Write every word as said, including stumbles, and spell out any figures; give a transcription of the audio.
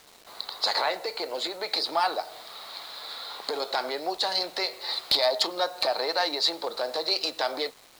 O sea, que la gente que no sirve y que es mala. Pero también mucha gente que ha hecho una carrera y es importante allí, y también